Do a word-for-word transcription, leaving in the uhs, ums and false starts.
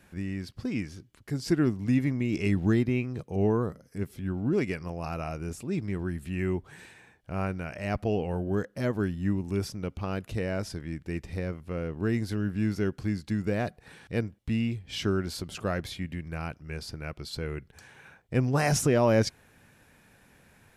these, please consider leaving me a rating, or if you're really getting a lot out of this, leave me a review on uh, Apple or wherever you listen to podcasts. If you, they have uh, ratings and reviews there, please do that. And be sure to subscribe so you do not miss an episode. And lastly, I'll ask,